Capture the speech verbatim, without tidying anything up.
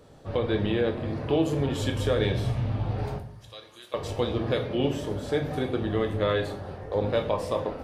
Pandemia aqui em todos os municípios cearenses. O Estado está disponibilizando recursos, são cento e trinta milhões de reais, vamos repassar para